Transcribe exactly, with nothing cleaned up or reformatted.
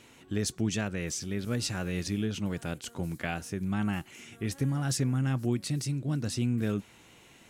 Les pujades, les baixades i les novetats com cada setmana. Estem a la setmana vuit-cents cinquanta-cinc del